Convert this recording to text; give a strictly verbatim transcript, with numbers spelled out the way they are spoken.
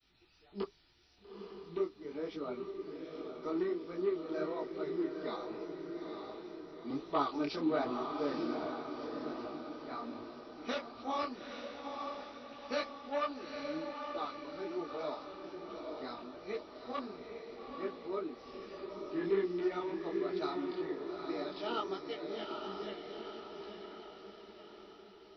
Đức như thếส่วนก็รีบไปรีบแล้วออกไปรีบจามมันปากมันสมแหวนเต้นจามเฮ็ดคนเฮ็ดคนปากมันไม่ถูกแล้วจามเฮ็ดคนเฮ็ดคนทีนี้เมียมันก็ประชามที่เดี๋ยวช้ามาเต้นเนี่ย